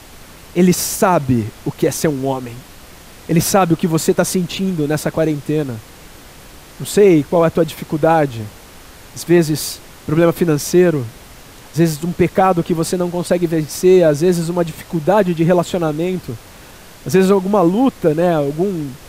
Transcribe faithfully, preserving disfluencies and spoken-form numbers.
Ele sabe o que é ser um homem. Ele sabe o que você está sentindo nessa quarentena. Não sei qual é a tua dificuldade. Às vezes, problema financeiro. Às vezes, um pecado que você não consegue vencer. Às vezes, uma dificuldade de relacionamento. Às vezes, alguma luta, né? Algum